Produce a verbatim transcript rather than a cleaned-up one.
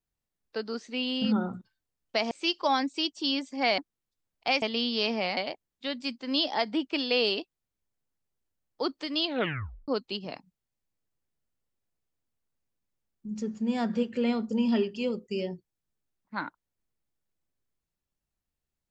तो दूसरी, हाँ। ऐसी कौन सी चीज है, पहली ये है, जो जितनी अधिक ले उतनी होती है। जितनी अधिक लें उतनी हल्की होती है। हाँ।